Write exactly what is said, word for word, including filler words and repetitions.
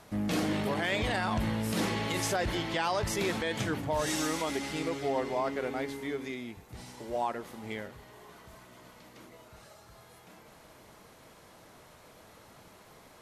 We're hanging out inside the Galaxy Adventure Party Room on the Kemah Boardwalk. Got a nice view of the water from here.